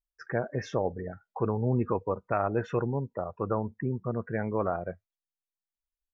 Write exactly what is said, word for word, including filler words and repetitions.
Fresca e sobria, con un unico portale sormontato da un timpano triangolare.